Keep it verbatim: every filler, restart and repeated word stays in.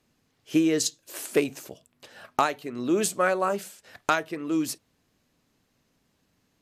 He is faithful. I can lose my life. I can lose